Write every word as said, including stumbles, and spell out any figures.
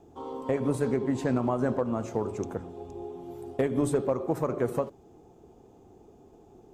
एक दूसरे के पीछे नमाजें पढ़ना छोड़ चुके, एक दूसरे पर कुफर के फत